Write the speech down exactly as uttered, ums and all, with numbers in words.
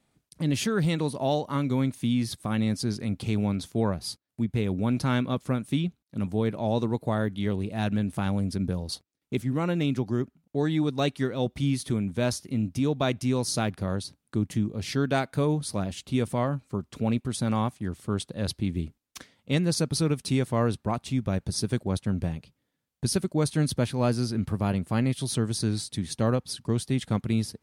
And Assure handles all ongoing fees, finances, and K ones for us. We pay a one-time upfront fee and avoid all the required yearly admin filings and bills. If you run an angel group, or you would like your L Ps to invest in deal-by-deal sidecars, go to assure.co slash TFR for twenty percent off your first S P V. And this episode of T F R is brought to you by Pacific Western Bank. Pacific Western specializes in providing financial services to startups, growth stage companies,